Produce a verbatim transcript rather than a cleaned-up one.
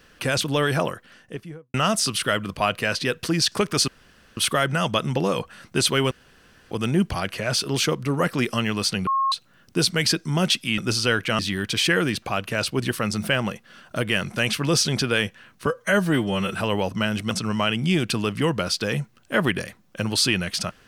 Cast with Larry Heller. If you have not subscribed to the podcast yet, please click the subscribe now button below. This way, when with a new podcast, it'll show up directly on your listening device. This makes it much easier. This is Eric John. Easier to share these podcasts with your friends and family. Again, thanks for listening today. For everyone at Heller Wealth Management, and reminding you to live your best day every day. And we'll see you next time.